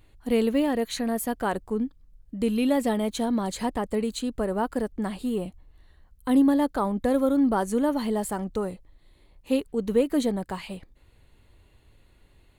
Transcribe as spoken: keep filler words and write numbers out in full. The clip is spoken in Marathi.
रेल्वे आरक्षणाचा कारकून दिल्लीला जाण्याच्या माझ्या तातडीची पर्वा करत नाहीये आणि मला काउंटरवरून बाजूला व्हायला सांगतोय हे उद्वेगजनक आहे.